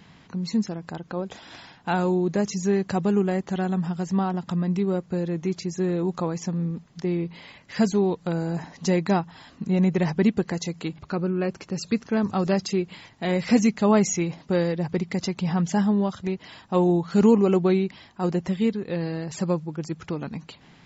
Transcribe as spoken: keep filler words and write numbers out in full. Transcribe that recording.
کمیسیون سره کار کول او دا چې زه کابل ولایت ته رالم هغه زما علاقمندي وه پر دې چې زه وکولی سم د ښځو جایګه یعنې د رهبري په کچه کې په کابل ولایت کې تثبیت کړم او دا چې ښځې کولی سي په رهبري کچه کې هم سهم واخلي او ښه رول ولوبوي او د تغییر سبب وګرځي په ټولنه کې.